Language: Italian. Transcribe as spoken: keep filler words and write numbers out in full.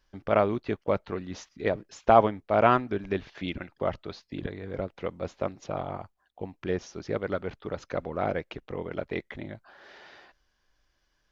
imparato tutti e quattro gli stili, stavo imparando il delfino, il quarto stile, che peraltro è abbastanza complesso sia per l'apertura scapolare che proprio per la tecnica.